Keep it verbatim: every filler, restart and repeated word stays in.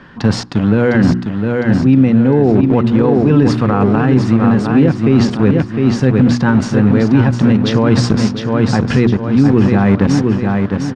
us to learn, to learn, that we may know what your will is for our lives, even as we are faced with circumstances and where we have to make choices. I pray that you will guide us.